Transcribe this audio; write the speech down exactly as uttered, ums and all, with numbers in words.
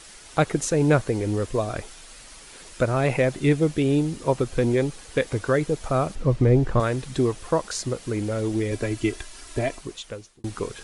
I could say nothing in reply, but I have ever been of opinion that the greater part of mankind do approximately know where they get that which does them good.